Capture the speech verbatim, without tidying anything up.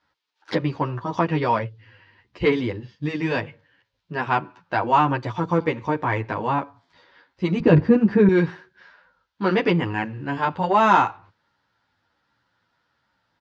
จะมีคนค่อย ๆ ทยอยเทเหรียญเรื่อย ๆ นะครับ แต่ว่ามันจะค่อย ๆ เป็นค่อยไป แต่ว่าสิ่งที่เกิดขึ้นคือ มันไม่เป็นอย่างนั้นนะครับ เพราะว่า